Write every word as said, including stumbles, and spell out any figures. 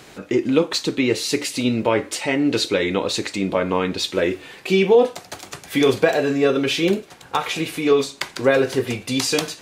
It looks to be a sixteen by ten display, not a sixteen by nine display. Keyboard feels better than the other machine, actually feels relatively decent.